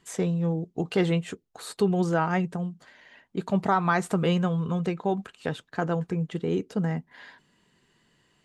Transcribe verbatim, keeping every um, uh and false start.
sem o, o que a gente costuma usar, então, e comprar mais também não, não tem como, porque acho que cada um tem direito, né?